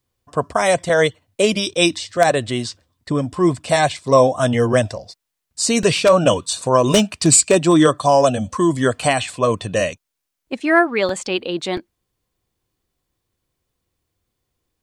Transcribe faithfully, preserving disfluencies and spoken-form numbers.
proprietary eighty-eight strategies to improve cash flow on your rentals. See the show notes for a link to schedule your call and improve your cash flow today. If you're a real estate agent,